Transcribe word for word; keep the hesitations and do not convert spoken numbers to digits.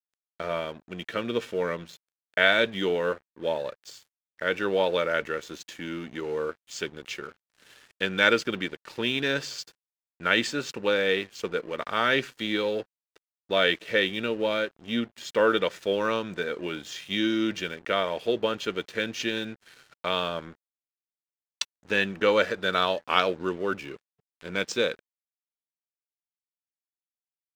um, when you come to the forums, add your wallets. Add your wallet addresses to your signature. And that is going to be the cleanest, nicest way, so that when I feel like, hey, you know what, you started a forum that was huge and it got a whole bunch of attention, um, then go ahead, then I'll I'll reward you. And that's it.